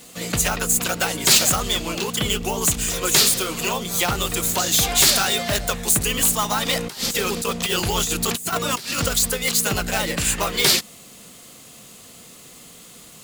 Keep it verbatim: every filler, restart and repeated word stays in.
Тягот страданий, сказал мне мой внутренний голос, но чувствую в нем я ноты фальшь. Считаю это пустыми словами, где утопия ложью. Тот самый ублюдок, что вечно на грани во мне.